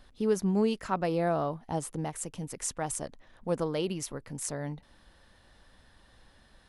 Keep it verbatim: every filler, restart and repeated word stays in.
He was muy caballero, as the Mexicans express it, where the ladies were concerned.